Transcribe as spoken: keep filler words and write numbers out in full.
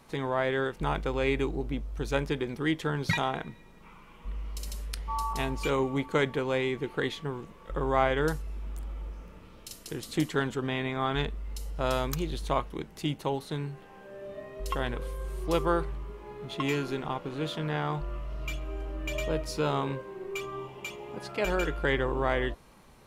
A rider. If not delayed, it will be presented in three turns time. And so we could delay the creation of a rider. There's two turns remaining on it. Um, he just talked with T. Tolson, trying to flip her. And she is in opposition now. Let's um, let's get her to create a rider.